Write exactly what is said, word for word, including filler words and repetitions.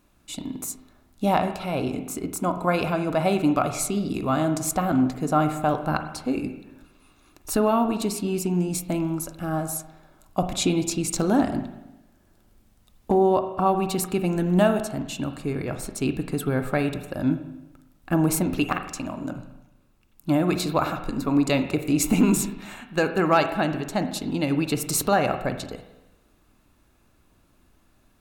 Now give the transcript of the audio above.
Yeah, okay, it's it's not great how you're behaving, but I see you, I understand, because I felt that too. So are we just using these things as opportunities to learn? Or are we just giving them no attention or curiosity because we're afraid of them and we're simply acting on them? You know, which is what happens when we don't give these things the, the right kind of attention. You know, we just display our prejudice.